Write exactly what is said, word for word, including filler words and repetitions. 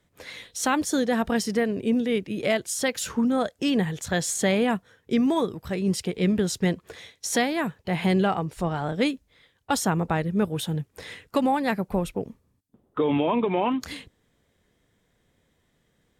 Samtidig der har præsidenten indledt i alt seks hundrede og enoghalvtreds sager imod ukrainske embedsmænd. Sager, der handler om forræderi og samarbejde med russerne. Godmorgen, Jakob Korsbo. Godmorgen, godmorgen.